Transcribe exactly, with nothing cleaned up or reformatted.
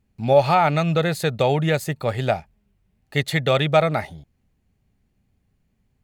ମହା ଆନନ୍ଦରେ ସେ ଦୌଡ଼ି ଆସି କହିଲା, କିଛି ଡରିବାର ନାହିଁ ।